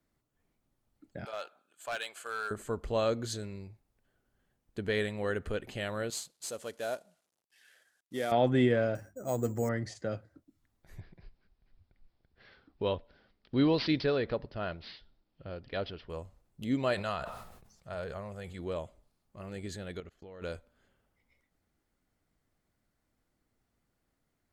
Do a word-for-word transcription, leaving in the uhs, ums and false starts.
yeah. about fighting for for plugs and debating where to put cameras, stuff like that. Yeah, all the uh, all the boring stuff. Well, we will see Tilly a couple times. Uh, the Gauchos will. You might not. Uh, I don't think you will. I don't think he's going to go to Florida.